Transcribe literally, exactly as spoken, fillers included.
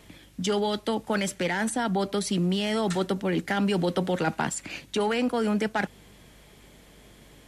Yo voto con esperanza, voto sin miedo, voto por el cambio, voto por la paz. Yo vengo de un departamento